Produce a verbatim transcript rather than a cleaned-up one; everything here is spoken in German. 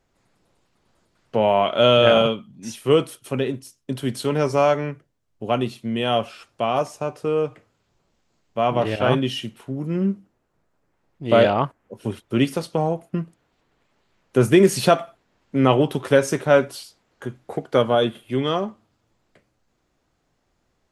Ja. Boah, äh, ich würde von der In Intuition her sagen, woran ich mehr Spaß hatte, war Ja. wahrscheinlich Shippuden. Weil, Ja. obwohl, will ich das behaupten? Das Ding ist, ich habe Naruto Classic halt geguckt, da war ich jünger.